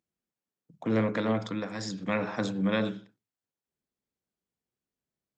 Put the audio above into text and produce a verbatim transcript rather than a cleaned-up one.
كل ما أكلمك تقول لي حاسس بملل حاسس بملل.